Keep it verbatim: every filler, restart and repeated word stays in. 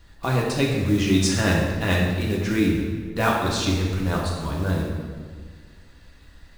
I had taken Brigitte's hand, and, in a dream, doubtless she had pronounced my name.